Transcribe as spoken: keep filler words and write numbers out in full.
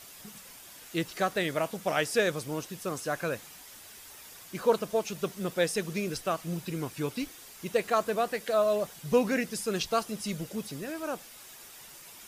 И етиката ми, брато, прави се възможностица навсякъде. И хората почват да, на петдесет години да стават мутри мафиоти и те казват, бате, българите са нещастници и бокуци. Не бе, брат.